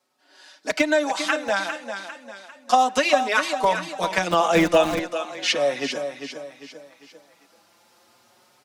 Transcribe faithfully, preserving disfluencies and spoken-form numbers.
لكن يوحنا قاضيا يحكم وكان أيضا شاهدا.